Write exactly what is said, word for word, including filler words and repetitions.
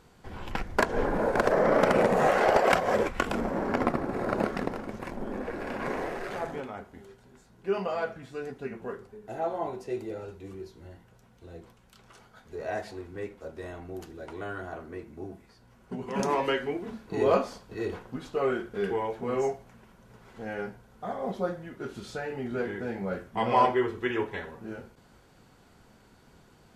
Get an eyepiece. Get on the eyepiece, let him take a break. And how long it take y'all to do this, man? Like, to actually make a damn movie, like learn how to make movies. Learn how to make movies? Yeah. Who, us? Yeah. We started at twelve, twelve and I don't know, it's like you, it's the same exact yeah. thing. Like, my mom know, gave us a video camera. Yeah.